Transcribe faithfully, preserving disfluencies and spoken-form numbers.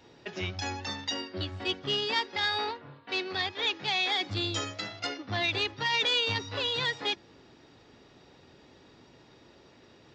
जी किसकी अदाओं पे मर गया जी, बड़ी बड़ी अखियों से